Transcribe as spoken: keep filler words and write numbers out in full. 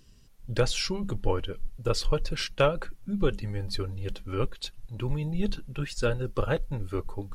Das Schulgebäude, das heute stark überdimensioniert wirkt, dominiert durch seine Breitenwirkung.